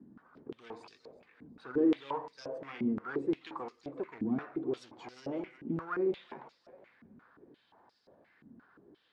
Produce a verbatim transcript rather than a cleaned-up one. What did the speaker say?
bracelet. So there you go, that's my bracelet. It took a, it took a while, it was a journey in a way.